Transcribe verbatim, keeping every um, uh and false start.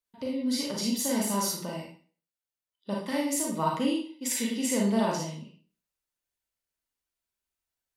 में मुझे अजीब सा एहसास होता है। लगता है वे सब वाकई इस खिड़की से अंदर आ जाएंगे।